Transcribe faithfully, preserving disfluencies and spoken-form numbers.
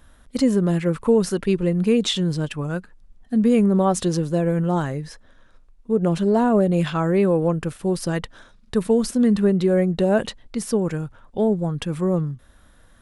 It is a matter of course that people engaged in such work, and being the masters of their own lives, would not allow any hurry or want of foresight to force them into enduring dirt, disorder, or want of room.